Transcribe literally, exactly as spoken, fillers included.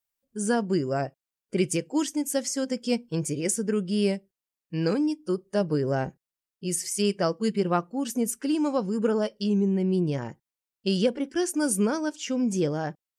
Забыла. Третьекурсница все-таки, интересы другие. Но не тут-то было. Из всей толпы первокурсниц Климова выбрала именно меня. И я прекрасно знала, в чем дело.